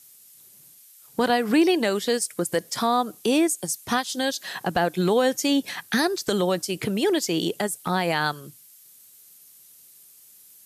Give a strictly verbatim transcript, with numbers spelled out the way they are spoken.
What I really noticed was that Tom is as passionate about loyalty and the loyalty community as I am.